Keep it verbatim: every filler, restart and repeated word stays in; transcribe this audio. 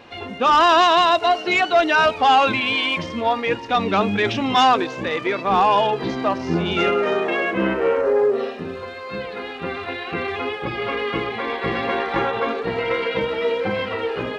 Dāvā ziedoņa elpā līksmo mirts, kam gan priekš manis tevi ir augsta sirds.